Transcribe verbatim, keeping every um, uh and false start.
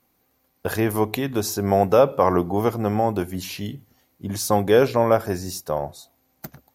Révoqué de ses mandats par le gouvernement de Vichy, il s'engage dans la Résistance.